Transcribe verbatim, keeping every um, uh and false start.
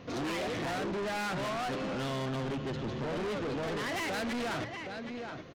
Cándida. No, no grites, pues. No grites, no. Cándida. Cándida.